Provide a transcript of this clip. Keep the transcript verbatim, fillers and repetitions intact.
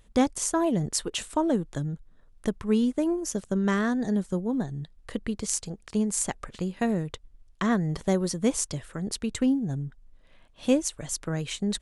dead silence which followed them, the breathings of the man and of the woman could be distinctly and separately heard, and there was this difference between them. His respirations